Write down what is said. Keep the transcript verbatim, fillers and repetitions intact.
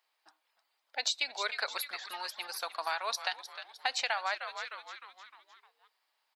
Почти горько усмехнулась невысокого роста, очаровательная.